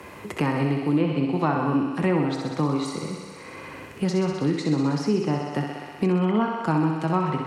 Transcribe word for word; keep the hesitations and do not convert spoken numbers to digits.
Pitkään ennen kuin ehdin kuvaruudun reunasta toiseen. Ja se johtui yksinomaan siitä, että minun on lakkaamatta vahdittava